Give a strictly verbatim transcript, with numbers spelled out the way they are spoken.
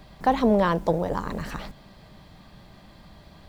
ก็ทำงานตรงเวลานะคะ